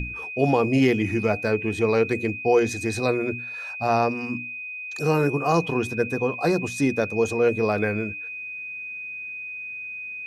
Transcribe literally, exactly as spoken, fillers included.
oma mielihyvä täytyisi olla jotenkin pois. Siis sellainen, ähm, sellainen niin kuin altruistinen teko, ajatus siitä, että voisi olla jonkinlainen